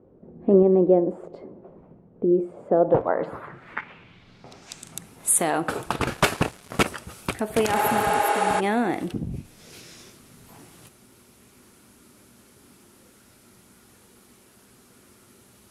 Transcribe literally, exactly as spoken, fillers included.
hanging against these cell doors. So, hopefully y'all see what's going on.